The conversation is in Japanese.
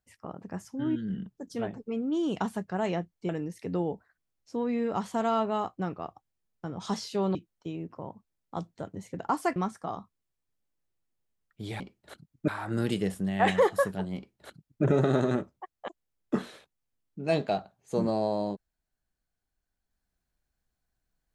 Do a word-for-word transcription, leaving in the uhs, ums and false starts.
ですか。だからそういう人たちのために朝からやってるんですけど、うんはい、そういう朝ラーがなんかあの発祥のっていうかあったんですけど、朝来ますか？いや、あ無理ですね、さすがに。なんかその、うん